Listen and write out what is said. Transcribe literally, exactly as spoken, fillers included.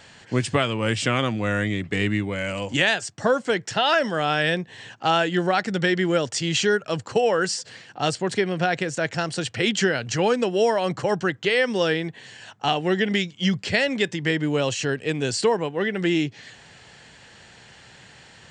Which, by the way, Sean, I'm wearing a Baby Whale. Yes, perfect time, Ryan. Uh, you're rocking the Baby Whale T-shirt, of course. Uh, sportsgamblingpodcast dot com slash Patreon. Join the war on corporate gambling. Uh, we're gonna be. You can get the Baby Whale shirt in the store, but we're gonna be